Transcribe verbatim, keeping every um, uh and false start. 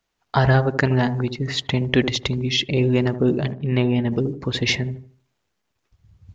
Arawakan languages tend to distinguish alienable and inalienable possession.